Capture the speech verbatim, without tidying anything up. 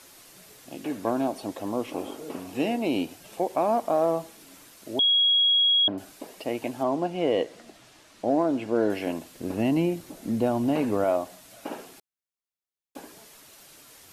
I do burn out some commercials. Vinny, for uh-oh. Taking home a hit. Orange version. Vinny Del Negro.